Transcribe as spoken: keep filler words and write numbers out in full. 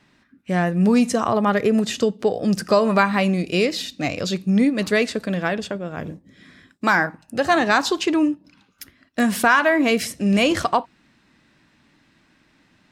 ja, moeite allemaal erin moet stoppen om te komen waar hij nu is. Nee, als ik nu met Drake zou kunnen ruilen, zou ik wel ruilen. Maar we gaan een raadseltje doen. Een vader heeft negen appels.